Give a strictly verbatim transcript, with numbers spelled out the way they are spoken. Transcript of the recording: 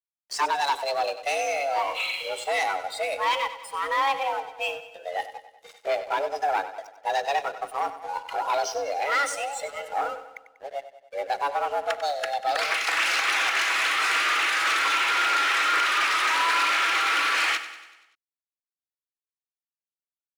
Sana de la frivolité o no sé, algo así. Bueno, sana de frivolité. Bien, cuando te levantes, dale teléfono, por favor, a, a lo suyo, ¿eh? Ah, sí, sí, por favor. Y mientras tanto nosotros, pues, aplaudimos.